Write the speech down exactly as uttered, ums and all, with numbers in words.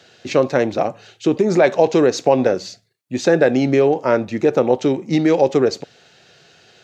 times are. So things like autoresponders. You send an email and you get an auto email autoresponder.